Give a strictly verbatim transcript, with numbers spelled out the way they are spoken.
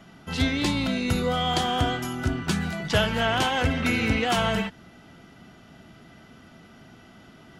jiwa, jangan biar